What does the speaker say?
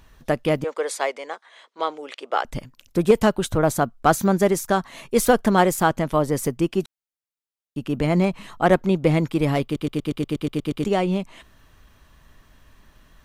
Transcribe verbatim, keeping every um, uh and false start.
तक कैदियों को रसाई देना मामूल की बात है। तो ये था कुछ थोड़ा सा पस मंजर इसका। इस वक्त हमारे साथ हैं फौजिया सिद्दीकी की बहन है और अपनी बहन की रिहाई के लिए आई हैं।